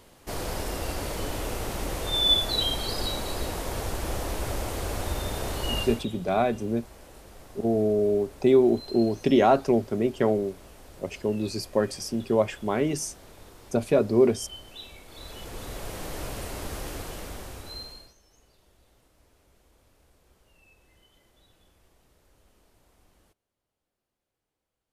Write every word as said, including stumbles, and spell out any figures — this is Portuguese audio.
De atividades, né? O, tem o, o triatlon também, que é um, acho que é um dos esportes assim que eu acho mais desafiadoras.